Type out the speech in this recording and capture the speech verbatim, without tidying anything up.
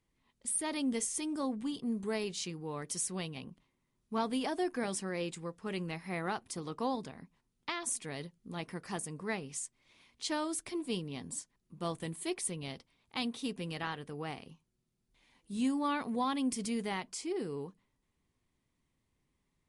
setting the single wheaten braid she wore to swinging. While the other girls her age were putting their hair up to look older, Astrid, like her cousin Grace, chose convenience, both in fixing it and keeping it out of the way. "You aren't wanting to do that, too?"